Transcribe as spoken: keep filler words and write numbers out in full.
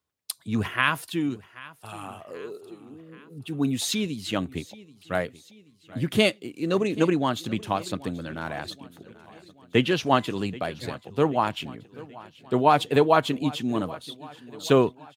you have to, uh, when you see these young people, right? You can't, nobody, nobody wants to be taught something when they're not asking for it. They just want you to lead by example. They're watching you. They're watching, they're watching each and one of us. So